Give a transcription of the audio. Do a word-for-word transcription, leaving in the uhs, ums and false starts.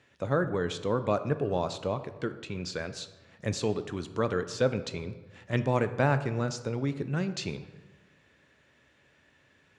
The hardware store bought Nippewa stock at thirteen cents and sold it to his brother at seventeen and bought it back in less than a week at nineteen.